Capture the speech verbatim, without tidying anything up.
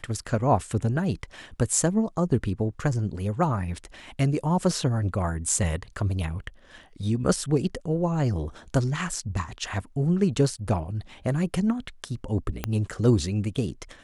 was cut off for the night, but several other people presently arrived, and the officer on guard said, coming out, "You must wait a while. The last batch have only just gone, and I cannot keep opening and closing the gate.